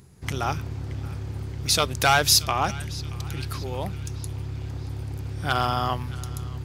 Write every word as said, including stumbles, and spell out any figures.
We saw the dive spot. Pretty cool. Um,